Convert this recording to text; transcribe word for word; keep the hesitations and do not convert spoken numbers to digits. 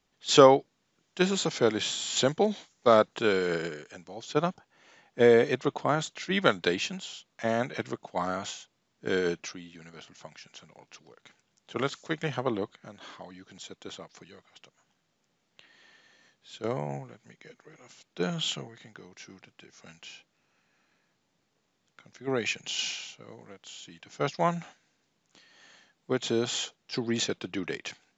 So this is a fairly simple but uh, involved setup. Uh, it requires three validations and it requires uh, three universal functions in order to work. So let's quickly have a look at how you can set this up for your customer. So let me get rid of this so we can go to the different configurations. So let's see the first one, which is to reset the due date.